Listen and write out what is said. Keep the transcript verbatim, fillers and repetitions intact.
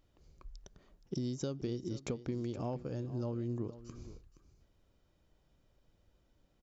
Elizabeth IS dropping Me off At Lornie Road